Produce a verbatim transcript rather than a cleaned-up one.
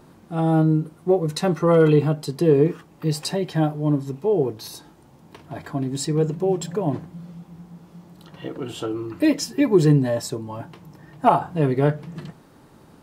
And what we've temporarily had to do is take out one of the boards. I can't even see where the board's gone. It was um. It's it was in there somewhere. Ah, there we go.